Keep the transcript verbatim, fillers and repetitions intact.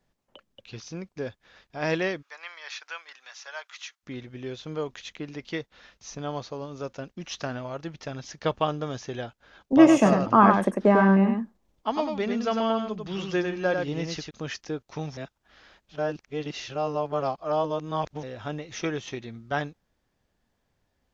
Kesinlikle. Ya hele benim yaşadığım il mesela küçük bir il biliyorsun ve o küçük ildeki sinema salonu zaten üç tane vardı. Bir tanesi kapandı mesela. Düşün Patladı. artık yani. Ama benim zamanımda buz devriler yeni çıkmıştı. Kung Fu, Rel, Geliş, Rala, Vara, Rala, ne yap- e, Hani şöyle söyleyeyim. Ben